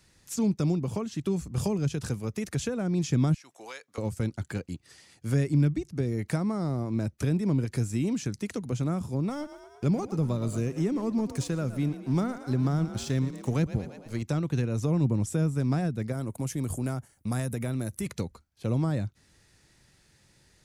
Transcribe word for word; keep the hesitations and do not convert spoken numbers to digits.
צום טמון בכל שיתוף, בכל רשת חברתית, קשה להאמין שמשהו קורה באופן אקראי. ואם נביט בכמה מהטרנדים המרכזיים של טיקטוק בשנה האחרונה, למרות הדבר הזה, יהיה מאוד מאוד קשה להבין מה למען השם קורה פה. ואיתנו כדי לעזור לנו בנושא הזה, מאיה דגן, או כמו שהיא מכונה, מאיה דגן מהטיקטוק. שלום מאיה.